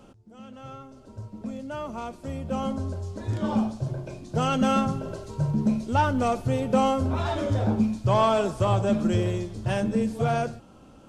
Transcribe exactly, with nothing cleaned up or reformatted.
Ghana, we now have freedom. Ghana, land of freedom. Toils of the brave and the sweat